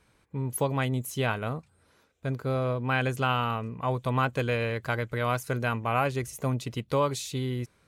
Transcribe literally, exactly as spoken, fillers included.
în forma inițială, pentru că mai ales la automatele care preiau astfel de ambalaje există un cititor și